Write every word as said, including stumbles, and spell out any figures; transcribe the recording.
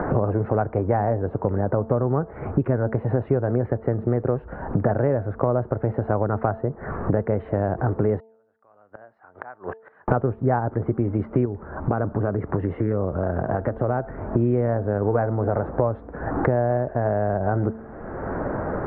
o és un solar que ja és de la comunitat autònoma i que en aquesta cessió de mil set-cents metres darrere les escoles per fer la segona fase d'aquesta ampliació de l'escola de Sant Carlos. Nosaltres ja a principis d'estiu vàrem posar a disposició eh, aquest solar i el govern ens ha respost que eh, hem